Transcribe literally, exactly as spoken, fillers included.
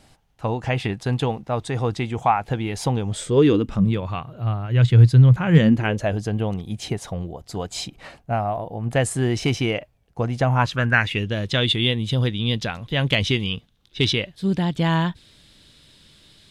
头开始尊重，到最后这句话特别送给我们所有的朋友哈，呃，要学会尊重他人，他人才会尊重你，一切从我做起。那我们再次谢谢国立彰化师范大学的教育学院林千惠林院长，非常感谢您，谢谢，祝大家